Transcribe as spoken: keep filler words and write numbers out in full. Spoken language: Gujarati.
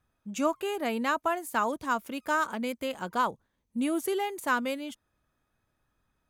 જોકે, રૈના પણ સાઉથ આફ્રિકા અને તે અગાઉ ન્યૂઝીલેન્ડ સામેની